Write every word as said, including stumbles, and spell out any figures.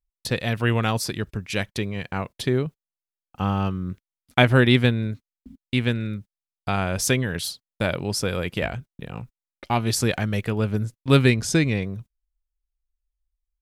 to everyone else that you're projecting it out to. Um, I've heard even even uh, singers that will say like, yeah, you know, obviously I make a living living singing,